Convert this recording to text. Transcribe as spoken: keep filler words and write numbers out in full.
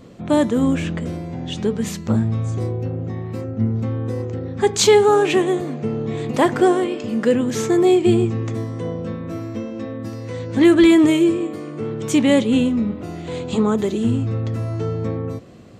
подушкой, чтобы спать. Отчего же такой грустный вид? Влюблены в тебя Рим и Мадрид.